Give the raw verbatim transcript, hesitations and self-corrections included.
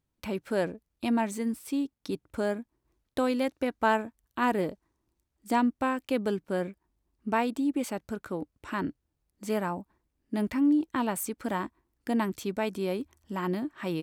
फिथाइफोर, emergency किटफोर, toilet paper आरो Zampa केबोलफोर बायदि बेसादफोरखौ फान जेराव नोंथांनि आलासिफोरा गोनांथि बायदियै लानो हायो।